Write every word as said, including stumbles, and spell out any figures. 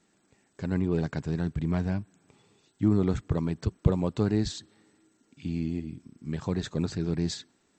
canónigo de la Catedral Primada y uno de los promotores y mejores conocedores